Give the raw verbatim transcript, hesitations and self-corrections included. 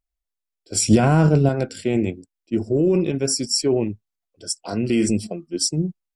Das jahrelange Training, die hohen Investitionen und das Anlesen von Wissen